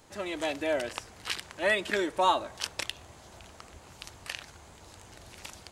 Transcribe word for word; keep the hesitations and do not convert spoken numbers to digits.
Antonio Banderas. I didn't kill your father.